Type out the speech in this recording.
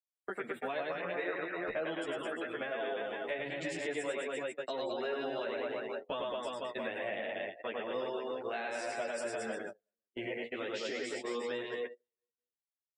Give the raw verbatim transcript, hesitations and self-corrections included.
freaking black pedal to freaking metal, and he just gets like like a little like bump in the head, like a little glass cuts him, and he, he like shakes a little bit.